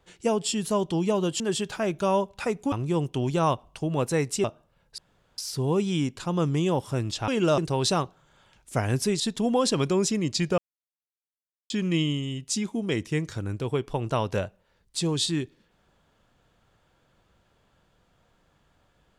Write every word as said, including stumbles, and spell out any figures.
要制造毒药的真的是太高太贵，常用毒药涂抹在箭，所以他们没有很长对了箭头上，反而最是涂抹什么东西，你知道？是你几乎每天可能都会碰到的，就是